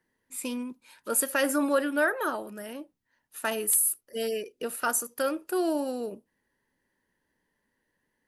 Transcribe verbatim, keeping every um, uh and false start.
Sim, você faz um molho normal, né? Faz, é, eu faço tanto